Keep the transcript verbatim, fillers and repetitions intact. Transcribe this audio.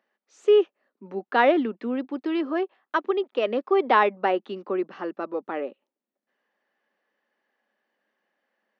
চিহ, বোকাৰে লুতুৰি পুতুৰি হৈ আপুনি কেনেকৈ ডাৰ্ট বাইকিং কৰি ভাল পাব পাৰে?